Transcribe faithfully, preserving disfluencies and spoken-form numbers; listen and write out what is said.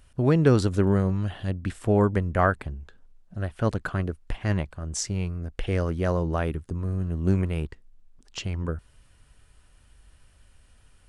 The windows of the room had before been darkened, and I felt a kind of panic on seeing the pale yellow light of the moon illuminate the chamber.